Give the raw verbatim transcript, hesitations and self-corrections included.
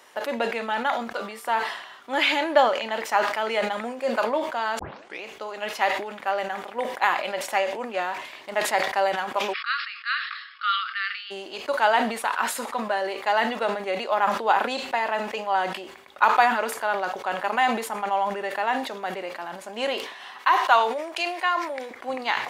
tapi bagaimana untuk bisa ngehandle inner child kalian yang mungkin terluka, seperti itu, inner child wound kalian yang terluka, inner child wound ya, inner child kalian yang terluka, sehingga kalau dari itu kalian bisa asuh kembali, kalian juga menjadi orang tua, reparenting lagi. Apa yang harus kalian lakukan? Karena yang bisa menolong diri kalian cuma diri kalian sendiri. Atau mungkin kamu punya